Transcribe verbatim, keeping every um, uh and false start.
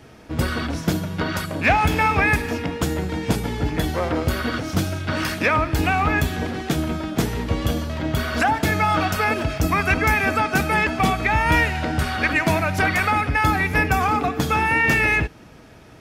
You know it. You know it. Jackie Robinson was the greatest of the baseball game. If you want to check him out now, he's in the Hall of Fame.